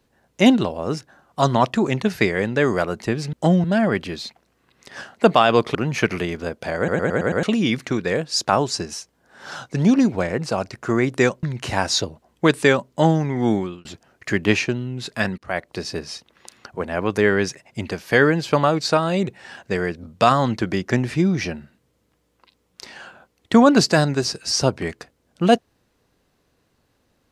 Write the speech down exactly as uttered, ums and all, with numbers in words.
In-laws are not to interfere in their relatives' own marriages. The Bible children should leave their parents, cleave to their spouses. The newlyweds are to create their own castle with their own rules, traditions, and practices. Whenever there is interference from outside, there is bound to be confusion. To understand this subject, let's